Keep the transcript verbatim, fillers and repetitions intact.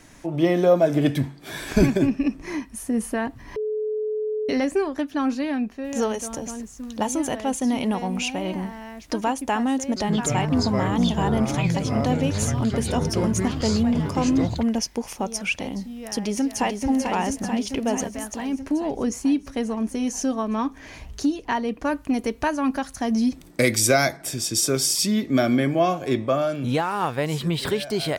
Bien là, malgré tout. C'est ça. Lass uns replonger un peu. So ist es. Lass uns etwas in Erinnerung schwelgen. Du warst damals mit deinem zweiten Roman gerade in Frankreich unterwegs und bist auch zu uns nach Berlin gekommen, um das Buch vorzustellen. Zu diesem Zeitpunkt war es noch nicht übersetzt. Pour aussi présenter ce roman qui, à l'époque, n'était pas encore traduit. Exact, c'est ça. Si ma mémoire est bonne. Ja, wenn ich mich richtig erinnere,